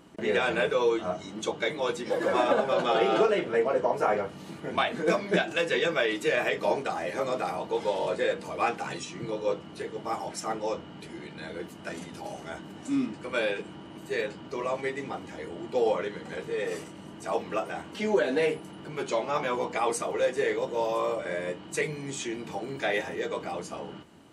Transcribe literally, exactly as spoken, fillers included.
時間喺度延續緊我嘅節目㗎嘛，咁啊嘛。如果你唔嚟，我哋講晒㗎。唔係，今日咧就因為即係喺港大香港大學嗰個即係台灣大選嗰個即係嗰班學生嗰個團啊，佢第二堂啊。嗯。咁誒，即係到後尾啲問題好多啊！你明唔明？即係走唔甩啊 ！Q and A。咁啊撞啱有個教授咧，即係嗰個誒精算統計係一個教授。